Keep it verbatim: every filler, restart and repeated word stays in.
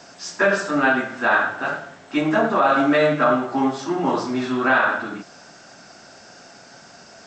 spersonalizzata, che intanto alimenta un consumo smisurato di